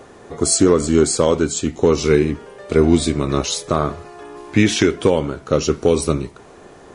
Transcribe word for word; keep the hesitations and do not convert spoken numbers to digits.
ako silazi joj sa odeće i kože i preuzima naš stan. Piši o tome, kaže poznanik.